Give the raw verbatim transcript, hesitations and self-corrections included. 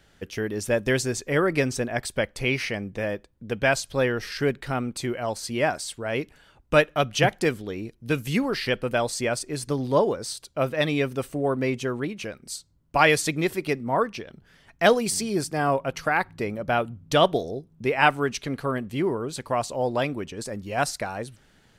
Richard, is that there's this arrogance and expectation that the best players should come to L C S, right? But objectively, the viewership of L C S is the lowest of any of the four major regions by a significant margin. L E C is now attracting about double the average concurrent viewers across all languages. And yes, guys,